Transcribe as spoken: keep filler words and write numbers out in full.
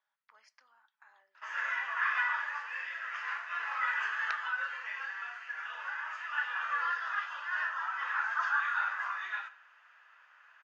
puesto a, al...